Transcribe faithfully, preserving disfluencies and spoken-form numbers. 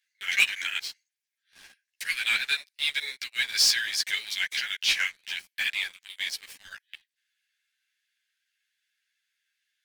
Really not. Really not. And then even the way this series goes, I kind of challenge if any of the movies before it